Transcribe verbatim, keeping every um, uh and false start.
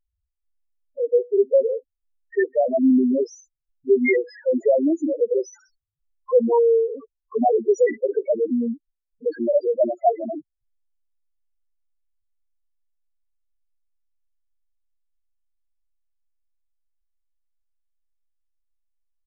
que estaban niños de diez, once años, y nosotros como, como a veintiséis, porque también los embarazos van a casa, ¿no?